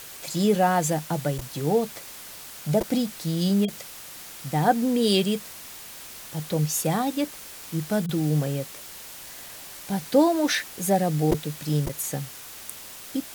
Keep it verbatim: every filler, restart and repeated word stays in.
три раза обойдет, да прикинет, да обмерит, потом сядет и подумает. Потом уж за работу примется.